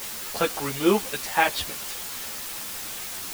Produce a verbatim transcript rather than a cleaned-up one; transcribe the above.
Click Remove Attachment.